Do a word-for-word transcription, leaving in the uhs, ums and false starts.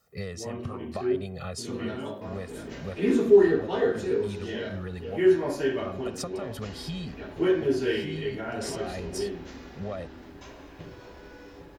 is him providing us with with, with he's a four-year player too. We, yeah. we really yeah. want. Here's what I'll say about Quentin. But sometimes when he yeah, Quentin is a, he a guy decides what